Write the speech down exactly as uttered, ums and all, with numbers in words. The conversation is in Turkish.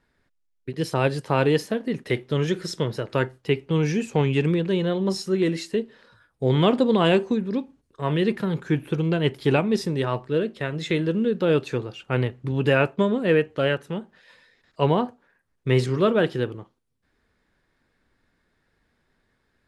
Bir de sadece tarihi eser değil, teknoloji kısmı mesela ta- teknoloji son yirmi yılda inanılmaz hızlı gelişti. Onlar da buna ayak uydurup Amerikan kültüründen etkilenmesin diye halklara kendi şeylerini de dayatıyorlar. Hani bu dayatma mı? Evet, dayatma. Ama mecburlar belki de buna.